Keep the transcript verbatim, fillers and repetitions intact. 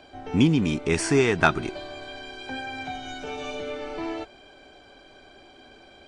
ミニミ エスエーダブリュー